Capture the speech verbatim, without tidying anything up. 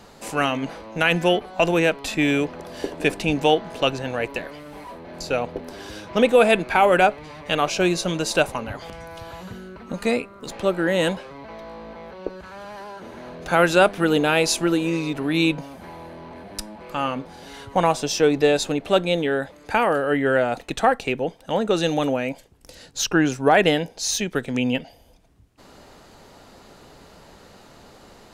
from nine volt all the way up to fifteen volt, plugs in right there. So let me go ahead and power it up and I'll show you some of the stuff on there. Okay, let's plug her in. Powers up, really nice, really easy to read. Um, I want to also show you this. When you plug in your power or your uh, guitar cable, it only goes in one way. Screws right in, super convenient.